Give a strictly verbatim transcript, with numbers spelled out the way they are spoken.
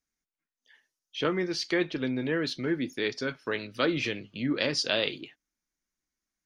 Show me the schedule in the nearest movie theatre for Invasion U S A